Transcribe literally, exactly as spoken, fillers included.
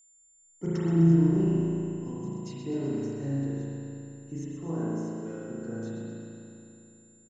As a way of Tiberius ended, his poems were forgotten.